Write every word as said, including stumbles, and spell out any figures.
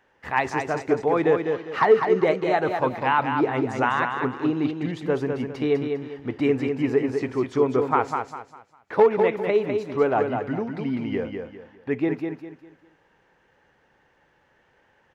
Kreis ist das Gebäude, halb in der Erde vergraben wie ein Sarg und ähnlich düster sind die Themen, mit denen sich diese Institution befasst. Cody McFadens Thriller, Die Blutlinie, beginnt